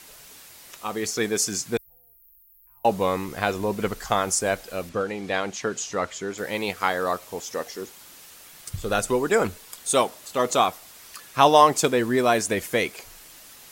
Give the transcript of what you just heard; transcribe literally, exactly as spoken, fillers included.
Obviously, this is this album has a little bit of a concept of burning down church structures or any hierarchical structures. So that's what we're doing. So, starts off. How long till they realize they fake?